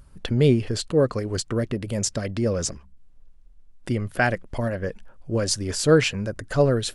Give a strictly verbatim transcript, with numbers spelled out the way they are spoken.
to me, historically, was directed against idealism. The emphatic part of it was the assertion that the colors